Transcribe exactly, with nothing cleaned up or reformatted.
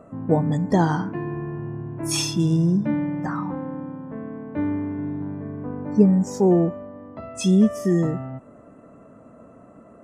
我们的祈祷。因父及子